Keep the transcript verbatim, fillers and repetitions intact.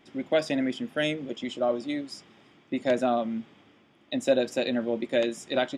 request animation frame, which you should always use, because um, instead of set interval, because it actually